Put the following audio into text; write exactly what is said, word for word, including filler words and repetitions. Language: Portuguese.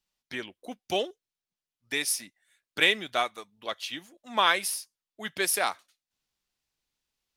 pelo cupom desse prêmio da, do ativo mais o I P C A.